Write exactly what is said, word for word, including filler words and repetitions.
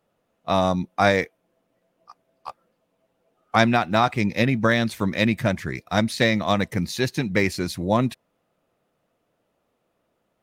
Um, I, I'm not knocking any brands from any country. I'm saying on a consistent basis, one